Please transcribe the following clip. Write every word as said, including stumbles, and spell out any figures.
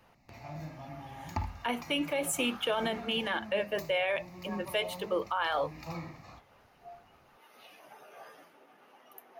I think I see John and Mina over there in the vegetable aisle.